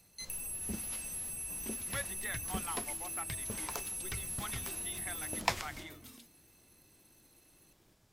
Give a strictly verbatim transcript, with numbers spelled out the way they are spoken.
Where the girl call out for butter to the field, with him funny looking hair like a super heel.